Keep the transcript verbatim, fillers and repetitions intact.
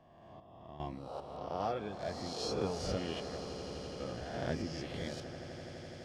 Um, a lot of it, I think, still centers. Uh, I think they can.